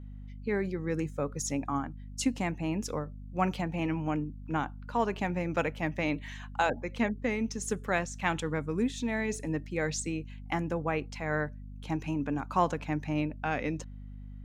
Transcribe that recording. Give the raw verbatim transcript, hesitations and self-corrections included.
Here you're really focusing on two campaigns, or one campaign and one not called a campaign, but a campaign. Uh, the campaign to suppress counter-revolutionaries in the P R C and the White Terror campaign, but not called a campaign. Uh, in